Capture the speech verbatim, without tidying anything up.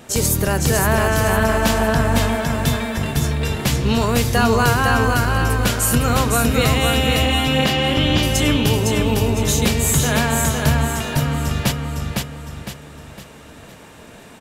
Те страдать, мой талант, снова верить и мучиться.